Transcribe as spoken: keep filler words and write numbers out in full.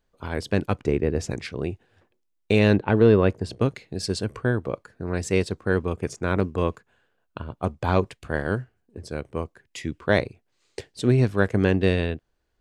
Uh, it's been updated essentially. And I really like this book. This is a prayer book. And when I say it's a prayer book, it's not a book uh, about prayer. It's a book to pray. So we have recommended